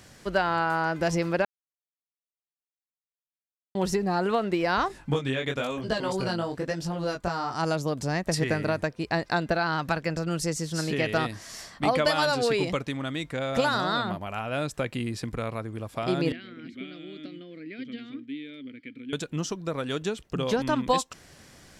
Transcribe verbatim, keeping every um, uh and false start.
de desembre. Emocional, bon dia. Bon dia, què tal? De nou, de nou, que t'hem saludat a, a les dotze, eh? T'he sí. fet entrar, aquí, a, entrar perquè ens anunciessis una sí. miqueta Vinc el tema d'avui. Així compartim una mica. Clar. No? M'agrada estar aquí sempre a Ràdio Vilafant. I mira, has conegut el nou rellotge? El dia, per aquest rellotge. No sóc de rellotges, però... Jo tampoc. És...